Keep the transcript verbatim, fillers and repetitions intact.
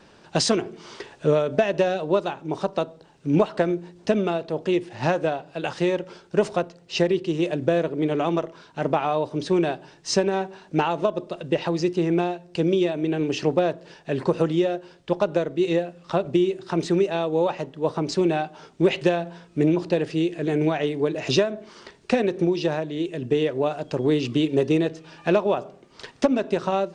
الصنع. بعد وضع مخطط محكم تم توقيف هذا الأخير رفقة شريكه البالغ من العمر أربعة وخمسين سنة مع ضبط بحوزتهما كمية من المشروبات الكحولية تقدر ب خمسمائة وواحد وخمسين وحدة من مختلف الأنواع والأحجام، كانت موجهة للبيع والترويج بمدينة الأغواط. تم اتخاذ